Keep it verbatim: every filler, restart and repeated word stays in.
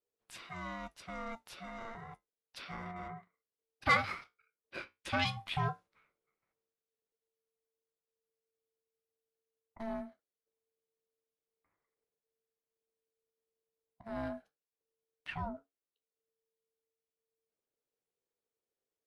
차, 차, 차, 차, 차, 차십시오. 응. 응. 표.